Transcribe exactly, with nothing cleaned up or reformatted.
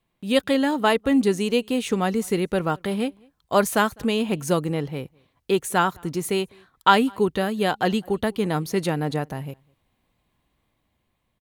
یہ قلعہ وائپن جزیرے کے شمالی سرے پر واقع ہے اور ساخت میں ہیکزاگنل ہے، ایک ساخت جسے آئی کوٹا یا علی کوٹا کے نام سے جانا جاتا ہے۔